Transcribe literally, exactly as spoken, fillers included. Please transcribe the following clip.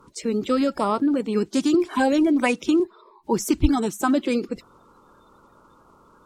to enjoy your garden, whether you're digging, hoeing and raking, or sipping on a summer drink with